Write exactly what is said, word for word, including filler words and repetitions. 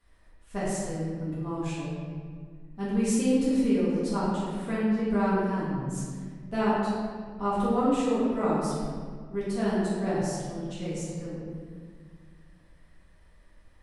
festive and martial, and we seemed to feel the touch of friendly brown hands that, after one short grasp, returned to rest on a chaste hill.